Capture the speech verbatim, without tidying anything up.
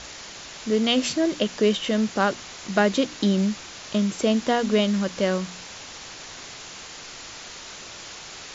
the National Equestrian Park, Budget Inn and Santa Grand Hotel.